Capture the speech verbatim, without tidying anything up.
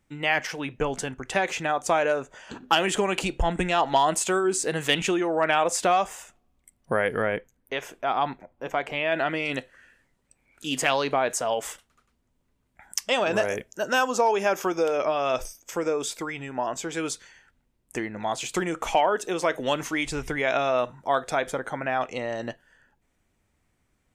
naturally built-in protection outside of, I'm just going to keep pumping out monsters and eventually you'll run out of stuff. Right, right. If um if I can, I mean, E-Tally by itself. Anyway, right. that that was all we had for the uh for those three new monsters. It was three new monsters, three new cards. It was like one for each of the three uh archetypes that are coming out in